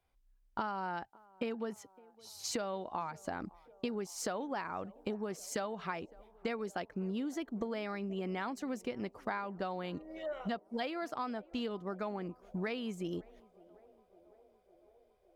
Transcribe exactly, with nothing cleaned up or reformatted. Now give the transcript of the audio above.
Uh, it was so awesome. It was so loud. It was so hype. There was like music blaring. The announcer was getting the crowd going. The players on the field were going crazy.